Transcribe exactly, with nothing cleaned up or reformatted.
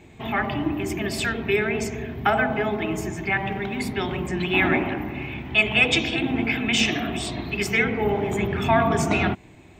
Parking is going to serve Barry's other buildings as adaptive reuse buildings in the area, and educating the commissioners, because their goal is a carless dam.